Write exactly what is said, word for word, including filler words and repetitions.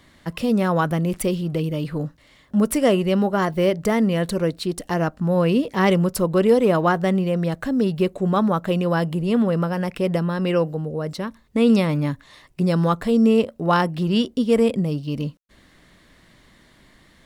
Akenya wathanĩte ihinda iraihu. Mũtigaire mũgathe Daniel Toroitich arap Moi arĩ mũtongoria ũrĩa wathanire mĩaka mĩingĩ kuma mwaka-inĩ wa ngiri ĩmwe magana kenda ma mĩrongo mũgwanja na inyanya nginya mwaka-inĩ wa ngiri igĩrĩ na igĩrĩ.